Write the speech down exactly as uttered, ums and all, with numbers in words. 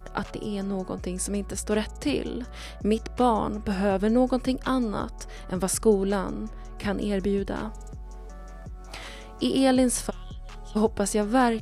att det är någonting som inte står rätt till. Mitt barn behöver någonting annat än vad skolan kan erbjuda. I Elins fall hoppas jag verkligen